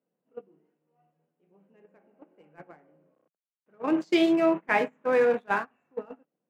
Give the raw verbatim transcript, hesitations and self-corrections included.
produtos. E vou finalizar com vocês, aguardem. Prontinho, cá estou eu já suando